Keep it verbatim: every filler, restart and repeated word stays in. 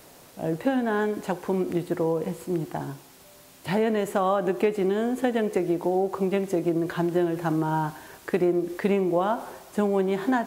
표현한 작품 위주로 했습니다. 자연에서 느껴지는 서정적이고 긍정적인 감정을 담아 그린 그림과 정원이 하나